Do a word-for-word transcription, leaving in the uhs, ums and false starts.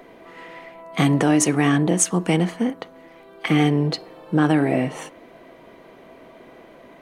And those around us will benefit, and Mother Earth.